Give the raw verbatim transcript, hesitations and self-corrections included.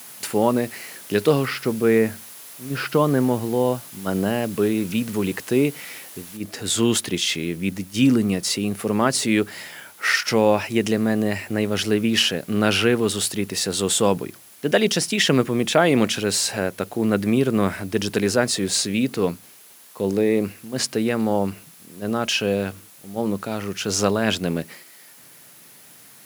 Тфони, для того, щоб ніщо не могло мене би відволікти від зустрічі, від ділення цією інформацією, що є для мене найважливіше – наживо зустрітися з особою. Дедалі частіше ми помічаємо через таку надмірну диджиталізацію світу, коли ми стаємо, неначе, умовно кажучи, залежними